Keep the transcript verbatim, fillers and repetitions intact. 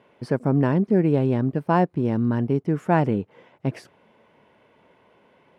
are from nine thirty a m to five p m Monday through Friday. Ex-